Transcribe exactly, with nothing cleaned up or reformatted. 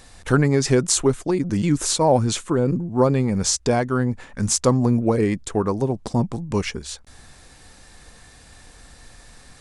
Turning his head swiftly, the youth saw his friend running in a staggering and stumbling way toward a little clump of bushes.